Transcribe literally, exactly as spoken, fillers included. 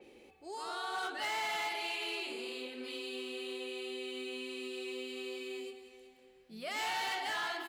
Uberimi, jedan